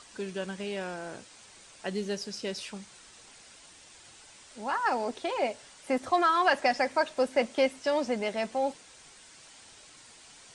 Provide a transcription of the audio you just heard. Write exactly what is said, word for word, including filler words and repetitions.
que je donnerai euh, à des associations. Waouh, ok. C'est trop marrant parce qu'à chaque fois que je pose cette question, j'ai des réponses